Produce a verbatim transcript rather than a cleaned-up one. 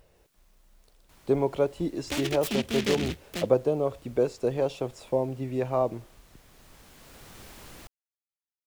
Demokratie ist die Herrschaft der Dummen, aber dennoch die beste Herrschaftsform, die wir haben.